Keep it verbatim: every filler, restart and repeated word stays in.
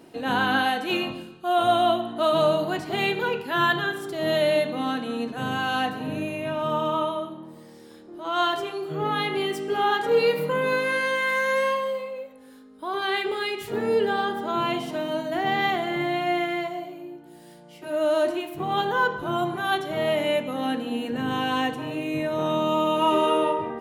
Laddie, oh, oh, what time I canna stay, bonny laddie, oh. Parting crime is bloody fray, by my true love I shall lay. Should he fall upon the day, bonny laddie, oh.